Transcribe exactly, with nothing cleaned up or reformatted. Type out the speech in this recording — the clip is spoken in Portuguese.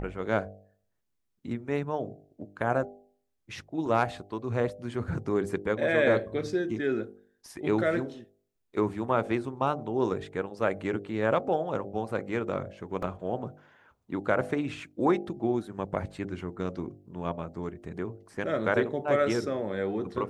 pra jogar. E, meu irmão, o cara esculacha todo o resto dos jogadores. Você pega um É, jogador com que certeza. O eu vi cara um, que. eu vi uma vez o Manolas, que era um zagueiro que era bom, era um bom zagueiro, da, jogou na Roma, e o cara fez oito gols em uma partida jogando no Amador, entendeu? Sendo que Não, o não cara tem era um zagueiro comparação. É no outra,